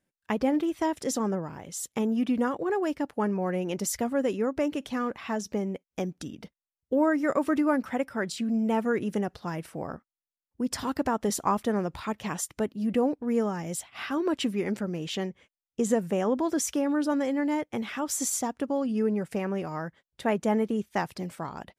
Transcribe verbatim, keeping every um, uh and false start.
Identity theft is on the rise, and you do not want to wake up one morning and discover that your bank account has been emptied, or you're overdue on credit cards you never even applied for. We talk about this often on the podcast, but you don't realize how much of your information is available to scammers on the internet and how susceptible you and your family are to identity theft and fraud.